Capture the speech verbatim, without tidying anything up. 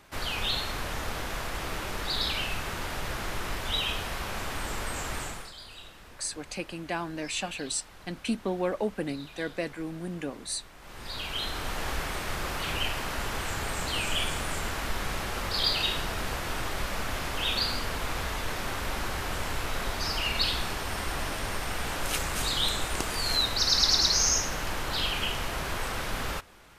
Were taking down their shutters and people were opening their bedroom windows.